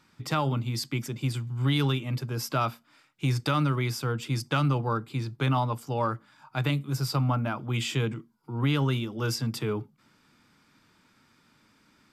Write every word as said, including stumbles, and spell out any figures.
You tell when he speaks that he's really into this stuff. He's done the research. He's done the work. He's been on the floor. I think this is someone that we should really listen to.